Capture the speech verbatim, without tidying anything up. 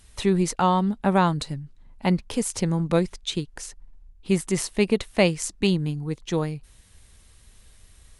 threw his arm around him, and kissed him on both cheeks, his disfigured face beaming with joy.